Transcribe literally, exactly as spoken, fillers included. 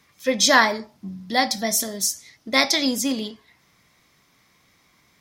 Fragile blood vessels that are easily